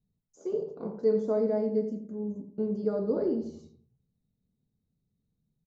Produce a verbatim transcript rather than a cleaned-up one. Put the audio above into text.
Sim, ou podemos só ir à ilha tipo um dia ou dois.